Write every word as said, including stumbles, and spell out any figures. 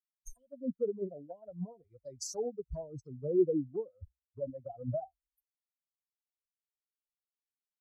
probably could have made a lot of money if they'd sold the cars the way they were when they got them back.